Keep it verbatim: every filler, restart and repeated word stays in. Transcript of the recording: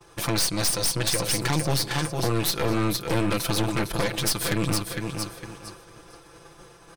Anfang des Semesters mit hier auf den Campus und ähm, dann versuchen wir Projekte zu finden.